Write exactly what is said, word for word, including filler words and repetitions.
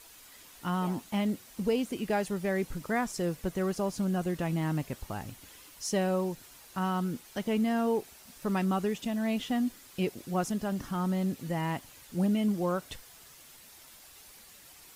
Um, yeah. And ways that you guys were very progressive, but there was also another dynamic at play. So, um, like I know for my mother's generation, it wasn't uncommon that women worked